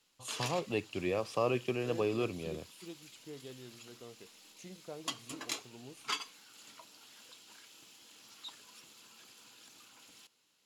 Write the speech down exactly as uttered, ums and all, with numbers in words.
Sağ rektörü ya. Sağ rektörlerine Evet evet bayılıyorum yani. sürekli sürekli çıkıyor geliyor bize kanka. Çünkü kanka bizim okulumuz